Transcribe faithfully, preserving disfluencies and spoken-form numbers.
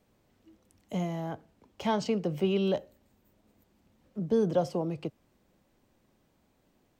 eh, kanske inte vill bidra så mycket